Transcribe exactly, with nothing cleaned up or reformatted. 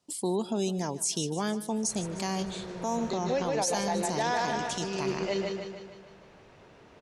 苦去牛池灣豐盛街幫個後生仔睇鐵打